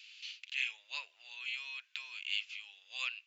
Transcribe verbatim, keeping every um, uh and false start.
Okay, what will you do if you won